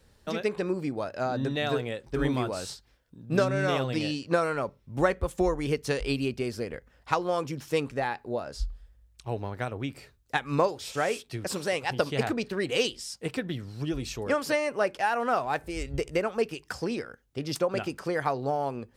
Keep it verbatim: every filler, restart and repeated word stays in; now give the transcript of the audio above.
What do you think the movie was? Uh, the, Nailing the, it. The Three movie months. Was. No, no, no. Nailing the it. no, no, no. Right before we hit to eighty-eight days later. How long do you think that was? Oh my God, a week. At most, right? Dude, that's what I'm saying. At the, yeah. It could be three days. It could be really short. You know what I'm saying? Like, I don't know. I feel, they, they don't make it clear. They just don't make no. it clear how long